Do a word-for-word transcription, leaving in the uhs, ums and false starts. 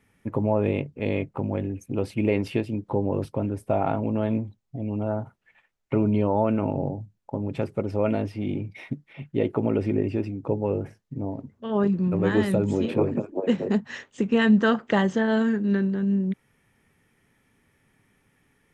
como de eh, como el, los silencios incómodos cuando está uno en, en una reunión o con muchas personas y, y hay como los silencios incómodos. No, Uy, no me mal, gustan sí. mucho. Se quedan todos callados, no, no,